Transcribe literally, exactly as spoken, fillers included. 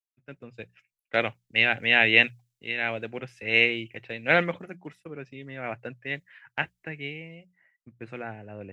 Entonces, claro, me iba, me iba bien. Era de puro seis, ¿cachai? No era el mejor del curso, pero sí me iba bastante bien. Hasta que empezó la, la adolescencia.